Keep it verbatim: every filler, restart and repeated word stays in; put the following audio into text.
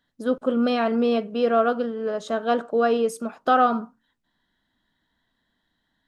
ذو كلية علمية كبيرة، راجل شغال كويس محترم.